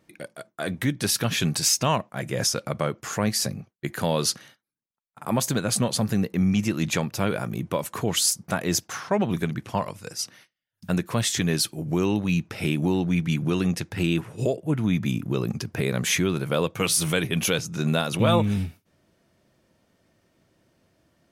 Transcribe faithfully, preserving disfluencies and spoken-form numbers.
a good discussion to start, I guess, about pricing, because I must admit that's not something that immediately jumped out at me, but of course that is probably going to be part of this. And the question is, will we pay? Will we be willing to pay? What would we be willing to pay? And I'm sure the developers are very interested in that as well. Mm.